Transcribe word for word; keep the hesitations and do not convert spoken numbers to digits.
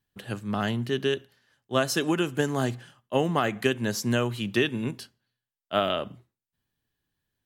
have minded it less. It would have been like, oh my goodness, no, he didn't. Uh,